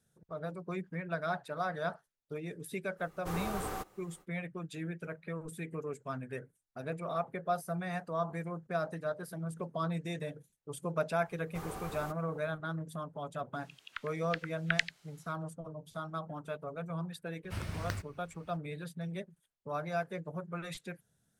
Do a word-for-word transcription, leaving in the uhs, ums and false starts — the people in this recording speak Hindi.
अगर तो कोई पेड़ लगा चला गया तो ये उसी का कर्तव्य नहीं उस उस पेड़ को जीवित रखे, उसी को रोज पानी दे। अगर जो आपके पास समय है तो आप भी रोड पे आते जाते समय उसको पानी दे दें, उसको बचा के रखें कि उसको जानवर वगैरह ना नुकसान पहुंचा पाए, कोई और भी अन्य इंसान उसको नुकसान ना पहुंचाए। तो अगर जो हम इस तरीके से थोड़ा छोटा छोटा मेजर्स लेंगे तो आगे आके बहुत बड़े स्टेप